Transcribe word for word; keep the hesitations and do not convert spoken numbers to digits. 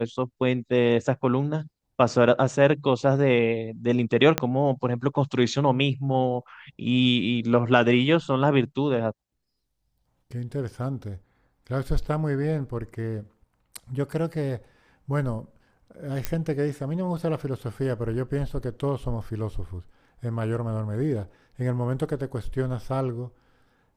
esos puentes, esas columnas, pasó a hacer cosas de, del interior, como por ejemplo construirse uno mismo y, y los ladrillos son las virtudes. Qué interesante. Claro, eso está muy bien porque yo creo que, bueno, hay gente que dice, a mí no me gusta la filosofía, pero yo pienso que todos somos filósofos en mayor o menor medida. En el momento que te cuestionas algo,